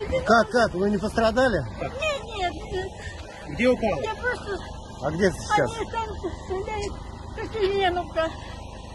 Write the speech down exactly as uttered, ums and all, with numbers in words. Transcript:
Как, как? Вы не пострадали? Нет, нет, нет. Где упал? Я просто... А где сейчас? Они там стреляют, как Леновка.